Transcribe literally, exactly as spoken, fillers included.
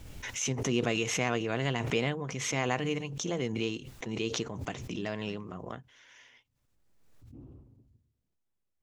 Siento que para que sea, para que valga la pena, como que sea larga y tranquila, tendríais tendríais que compartirla con alguien más, weón.